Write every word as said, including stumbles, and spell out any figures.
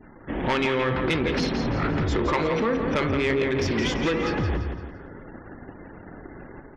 on your index. So come over, thumb here, index, and you split